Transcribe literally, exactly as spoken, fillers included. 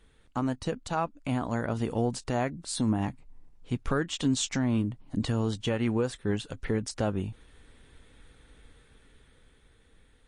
On the tip-top antler of the old stag sumac, he perched and strained until his jetty whiskers appeared stubby.